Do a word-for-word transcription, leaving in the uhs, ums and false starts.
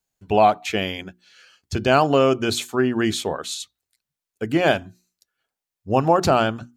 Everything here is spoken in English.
blockchain to download this free resource. Again, one more time,